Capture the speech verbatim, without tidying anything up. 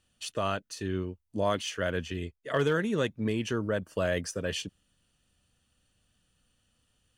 thought to launch strategy. Are there any like major red flags that I should